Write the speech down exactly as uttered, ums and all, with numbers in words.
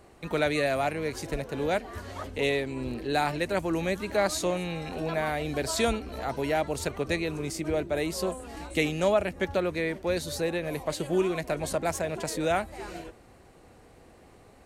Con la vida de barrio que existe en este lugar. Eh, las letras volumétricas son una inversión apoyada por Cercotec y el municipio de Valparaíso que innova respecto a lo que puede suceder en el espacio público en esta hermosa plaza de nuestra ciudad.